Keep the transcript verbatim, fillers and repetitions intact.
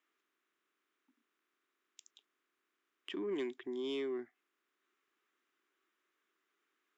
тюнинг нивы